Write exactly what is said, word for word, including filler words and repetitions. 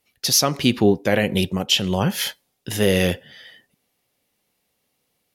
to some people, they don't need much in life. They're